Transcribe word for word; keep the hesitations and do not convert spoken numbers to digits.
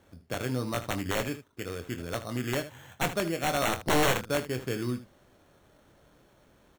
terrenos más familiares, quiero decir, de la familia, hasta llegar a la puerta, que es el último